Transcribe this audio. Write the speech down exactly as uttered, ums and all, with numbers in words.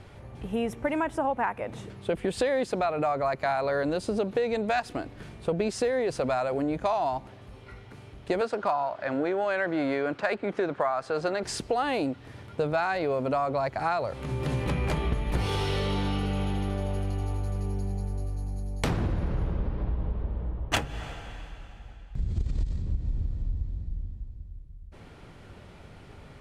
He's pretty much the whole package. So if you're serious about a dog like Idler, and this is a big investment, so be serious about it when you call, give us a call and we will interview you and take you through the process and explain the value of a dog like Idler.